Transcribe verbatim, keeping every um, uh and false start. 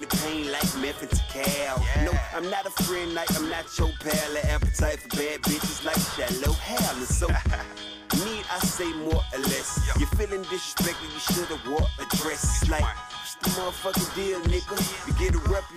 Clean like Memphis cow. Yeah. No, I'm not a friend like I'm not your pal. An appetite for bad bitches like shallow howling. So, need I say more or less? Yo. You feeling disrespected, you should've wore a dress. Like, what's the motherfucking deal, nigga? You get a rep.